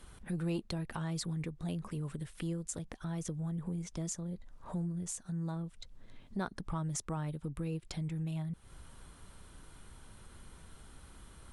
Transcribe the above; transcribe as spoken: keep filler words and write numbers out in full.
Her great dark eyes wander blankly over the fields like the eyes of one who is desolate, homeless, unloved, not the promised bride of a brave, tender man.